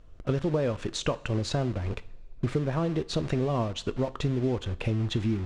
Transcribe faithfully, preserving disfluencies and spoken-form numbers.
A little way off it stopped on a sandbank, and from behind it something large that rocked in the water came into view.